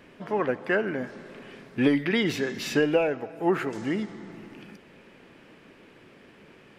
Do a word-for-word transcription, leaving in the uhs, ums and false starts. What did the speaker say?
pour laquelle l'Église célèbre aujourd'hui